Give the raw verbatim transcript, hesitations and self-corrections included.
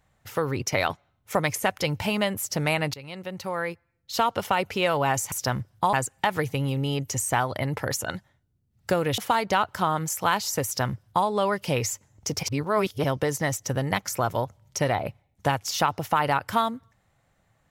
for retail. From accepting payments to managing inventory, Shopify P O S system all has everything you need to sell in person. Go to shopify.com slash system, all lowercase, to take your retail business to the next level today. That's shopify dot com.